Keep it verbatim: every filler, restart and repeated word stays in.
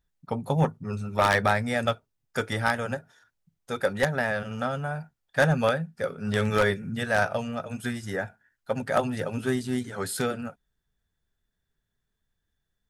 cũng có một vài bài nghe nó cực kỳ hay luôn đấy. Tôi cảm giác là nó nó khá là mới, kiểu nhiều người như là ông ông Duy gì à, có một cái ông gì ông Duy Duy gì hồi xưa nữa.